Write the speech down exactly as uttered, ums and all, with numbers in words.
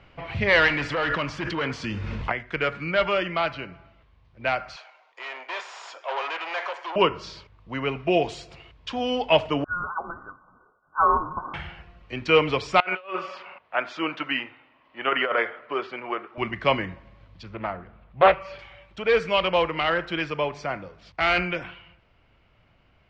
Here in this very constituency, I could have never imagined that in this, our little neck of the woods, we will boast two of the in terms of Sandals and soon to be, you know, the other person who will, will be coming, which is the Marriott. But today is not about the Marriott, today is about Sandals. And